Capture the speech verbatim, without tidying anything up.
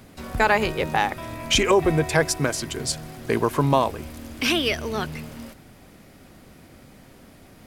Gotta hate you back. She opened the text messages. They were from Molly. Hey, look.